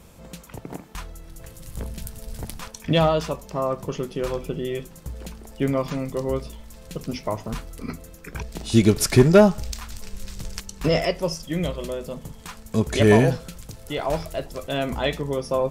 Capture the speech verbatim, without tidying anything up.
Ja, ich hab ein paar Kuscheltiere für die Jüngeren geholt. Auf den Sparschwein. Hier gibt's Kinder? Ne, etwas jüngere Leute. Okay. Die, auch, die auch etwa, ähm, Alkohol